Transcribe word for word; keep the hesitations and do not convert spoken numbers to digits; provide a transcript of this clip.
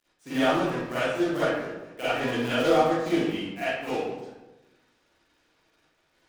Syama's impressive record got him another opportunity at gold.